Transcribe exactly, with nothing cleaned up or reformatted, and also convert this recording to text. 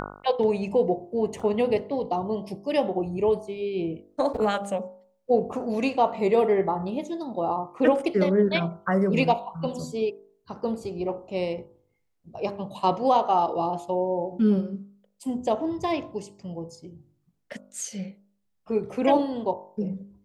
야, 너 이거 먹고 저녁에 또 남은 국 끓여 먹어 이러지. 어, 맞아. 어, 그 우리가 배려를 많이 해주는 거야. 그렇기 그치, 때문에 우리가 알려보니까. 우리가 맞아. 가끔씩 가끔씩 이렇게 약간 과부하가 와서 음, 진짜 혼자 있고 싶은 거지. 그치. 그 그런 거 같아. 음.